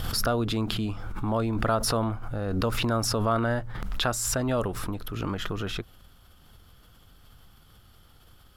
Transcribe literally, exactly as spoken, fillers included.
Zostały dzięki moim pracom dofinansowane. Czas seniorów. Niektórzy myślą, że się